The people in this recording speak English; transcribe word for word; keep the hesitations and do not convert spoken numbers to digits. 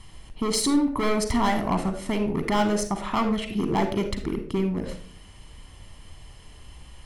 He soon grows tired of a thing regardless of how much he'd like it to begin with.